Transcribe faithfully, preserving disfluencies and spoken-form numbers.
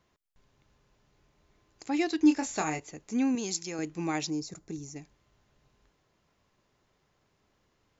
твое тут не касается ты не умеешь делать бумажные сюрпризы